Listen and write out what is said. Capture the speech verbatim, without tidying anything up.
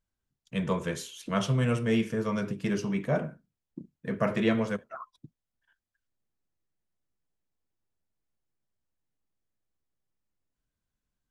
Entonces, si más o menos me dices dónde te quieres ubicar, eh, partiríamos de...